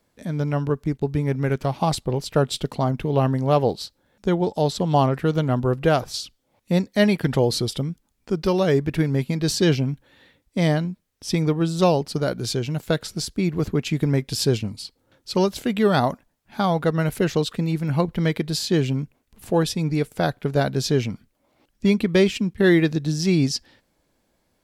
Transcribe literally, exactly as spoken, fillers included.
and the number of people being admitted to hospital starts to climb to alarming levels. They will also monitor the number of deaths. In any control system, the delay between making a decision and seeing the results of that decision affects the speed with which you can make decisions. So let's figure out how government officials can even hope to make a decision before seeing the effect of that decision. The incubation period of the disease